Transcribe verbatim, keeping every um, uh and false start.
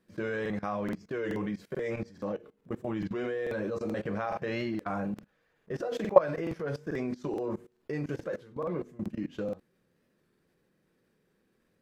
doing, how he's doing all these things, he's like with all these women, and it doesn't make him happy, and it's actually quite an interesting sort of introspective moment from Future.